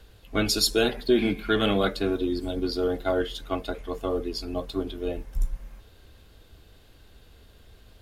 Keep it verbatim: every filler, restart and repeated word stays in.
When suspecting criminal activities, members are encouraged to contact authorities and not to intervene.